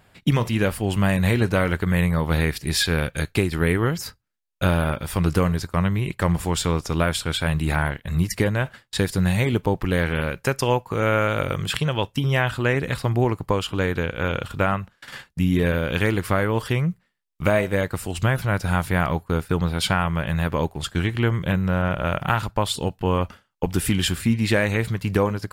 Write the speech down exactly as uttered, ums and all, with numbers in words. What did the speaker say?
Iemand die daar volgens mij een hele duidelijke mening over heeft is uh, Kate Raworth uh, van de Donut Economy. Ik kan me voorstellen dat er luisteraars zijn die haar niet kennen. Ze heeft een hele populaire TED-talk, uh, misschien al wel tien jaar geleden, echt een behoorlijke poos geleden uh, gedaan, die uh, redelijk viral ging. Wij werken volgens mij vanuit de H V A ook uh, veel met haar samen en hebben ook ons curriculum en, uh, uh, aangepast op, uh, op de filosofie die zij heeft met die Donut